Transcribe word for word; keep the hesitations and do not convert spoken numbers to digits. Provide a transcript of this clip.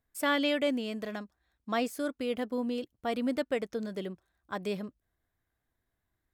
സാലെയുടെ നിയന്ത്രണം മൈസൂർ പീഠഭൂമിയിൽ പരിമിതപ്പെടുത്തുന്നതിലും അദ്ദേഹം